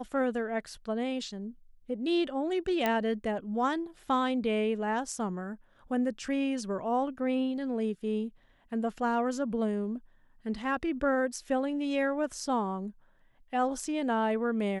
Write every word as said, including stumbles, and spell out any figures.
further explanation, it need only be added that one fine day last summer, when the trees were all green and leafy, and the flowers abloom, and happy birds filling the air with song, Elsie and I were married.